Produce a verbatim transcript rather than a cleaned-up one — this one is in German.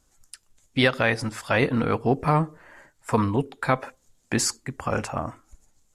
Wir reisen frei in Europa vom Nordkap bis Gibraltar.